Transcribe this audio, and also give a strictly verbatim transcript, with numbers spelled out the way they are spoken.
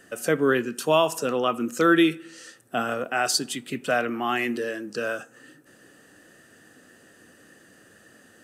February the twelfth at eleven thirty. Uh, ask that you keep that in mind, and uh,